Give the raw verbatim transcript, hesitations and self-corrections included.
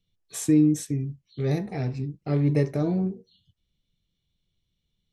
Sim, sim, verdade. A vida é tão.